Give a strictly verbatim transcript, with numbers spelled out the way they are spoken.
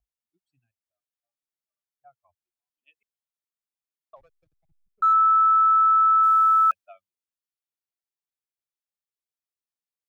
yksi näistä jääkaappiin.